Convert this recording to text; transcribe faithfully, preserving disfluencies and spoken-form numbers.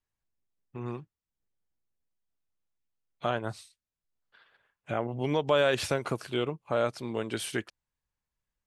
Hı hı. Aynen. Yani bu- buna bayağı işten katılıyorum. Hayatım boyunca sürekli.